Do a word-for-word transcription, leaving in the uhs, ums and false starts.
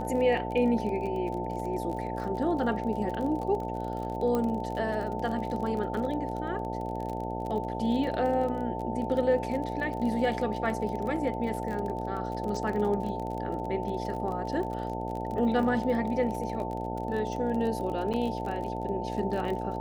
hat sie mir ähnliche gegeben, die sie so kannte. Und dann habe ich mir die halt angeguckt. Und äh, dann habe ich noch mal jemand anderen gefragt, ob die ähm, die Brille kennt vielleicht. Die so, ja, ich glaube, ich weiß, welche du meinst. Sie hat mir das dann gebracht. Und das war genau die, dann, die ich davor hatte. Und dann war ich mir halt wieder nicht sicher, ob eine schön ist oder nicht, weil ich bin, ich finde einfach,